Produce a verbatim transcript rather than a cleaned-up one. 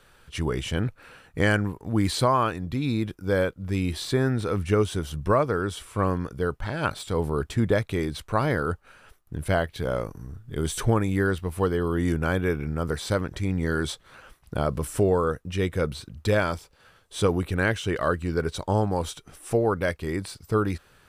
situation. And we saw indeed that the sins of Joseph's brothers from their past over two decades prior, in fact, uh, it was twenty years before they were reunited, and another seventeen years uh, before Jacob's death. So we can actually argue that it's almost four decades, thirty